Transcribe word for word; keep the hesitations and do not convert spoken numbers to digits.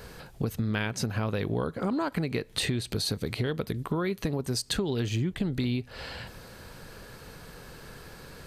with mats and how they work. I'm not going to get too specific here, but the great thing with this tool is you can be